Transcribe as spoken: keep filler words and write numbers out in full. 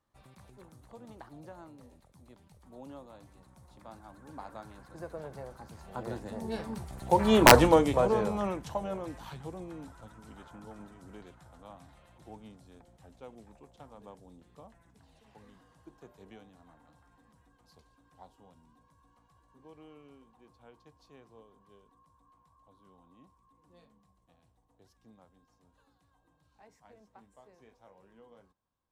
서른이 낭장 이게 모녀가 이제 집안하고 마당에서 그 사건을 제가 갔었어요. 아 그러세요? 네. 거기 마지막에 혈흔을 처음에는 다 혈흔 가지고 이제 증거물이 의뢰됐다가 거기 이제 발자국을 쫓아가다 보니까 거기 끝에 대변이 하나 있었어. 과수원인데 그거를 이제 잘 채취해서 이제 과수요원이 네. 네, 베스킨 라빈스 아이스크림, 아이스크림 박스. 박스에 잘 얼려가지고.